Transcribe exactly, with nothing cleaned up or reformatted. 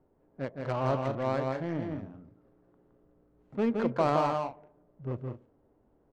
at God's right hand. Think about the